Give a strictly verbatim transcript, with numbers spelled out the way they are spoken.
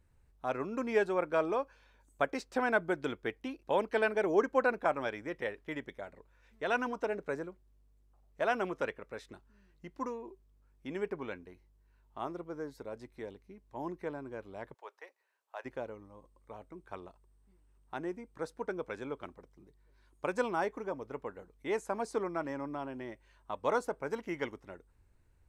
ఆ రెండు నియోజకవర్గాల్లో పటిష్టమైన అభ్యర్థులు పెట్టి పవన్ కళ్యాణ్ గారు ఓడిపోవడానికి కారణం వారు ఇదే టీడీపీ క్యాడర్. ఎలా నమ్ముతారండి ప్రజలు? ఎలా నమ్ముతారు? ఇక్కడ ప్రశ్న. ఇప్పుడు ఇన్విటబుల్ అండి, ఆంధ్రప్రదేశ్ రాజకీయాలకి పవన్ కళ్యాణ్ గారు లేకపోతే అధికారంలో రావటం కల్లా అనేది ప్రస్ఫుటంగా ప్రజల్లో కనపడుతుంది. ప్రజల నాయకుడిగా ముద్రపడ్డాడు. ఏ సమస్యలు ఉన్నా నేనున్నాననే ఆ భరోసా ప్రజలకు ఇవ్వగలుగుతున్నాడు.